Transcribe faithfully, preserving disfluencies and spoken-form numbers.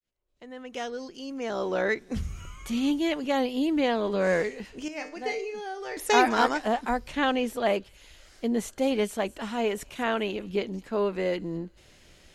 And then we got a little email alert. Dang it, we got an email alert. Yeah, what did that email alert say, our, Mama? Our, our county's like, in the state, it's like the highest county of getting COVID, and